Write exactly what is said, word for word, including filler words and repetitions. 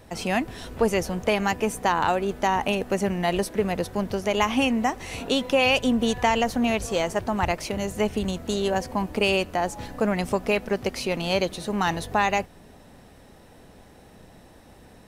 Pues es un tema que está ahorita eh, pues en uno de los primeros puntos de la agenda y que invita a las universidades a tomar acciones definitivas, concretas, con un enfoque de protección y derechos humanos para